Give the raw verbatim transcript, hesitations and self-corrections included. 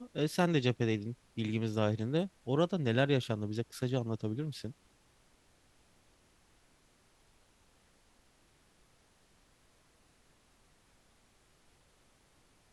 E, sen de cephedeydin bilgimiz dahilinde. Orada neler yaşandı bize kısaca anlatabilir misin?